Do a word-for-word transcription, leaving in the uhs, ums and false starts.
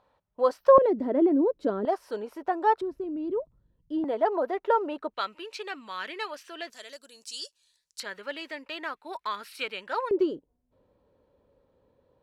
వస్తువుల ధరలను చాలా సునిశితంగా చూసే మీరు, ఈ నెల మొదట్లో మీకు పంపించిన మారిన వస్తువుల ధరల గురించి చదవలేదంటే నాకు ఆశ్చర్యంగా ఉంది.